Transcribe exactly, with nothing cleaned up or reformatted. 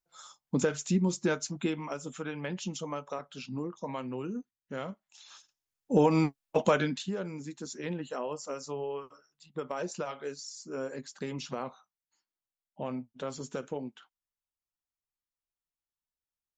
Und selbst die mussten ja zugeben, also für den Menschen schon mal praktisch null Komma null, ja. Und auch bei den Tieren sieht es ähnlich aus. Also die Beweislage ist äh, extrem schwach. Und das ist der Punkt.